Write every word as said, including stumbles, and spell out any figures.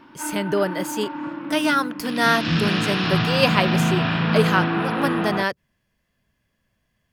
ꯁꯦꯟꯗꯣꯟ ꯑꯁꯤ ꯀꯌꯥꯝ ꯊꯨꯅ ꯇꯣꯖꯟꯕꯒꯦ ꯍꯥꯏꯕꯁꯤ ꯑꯩꯍꯥꯛ ꯉꯛꯃꯟꯗꯅ